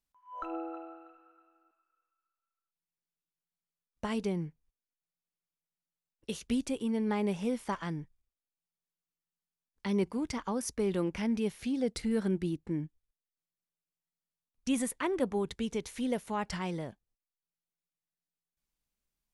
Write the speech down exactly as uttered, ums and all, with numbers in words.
Biden. Ich biete Ihnen meine Hilfe an. Eine gute Ausbildung kann dir viele Türen bieten. Dieses Angebot bietet viele Vorteile.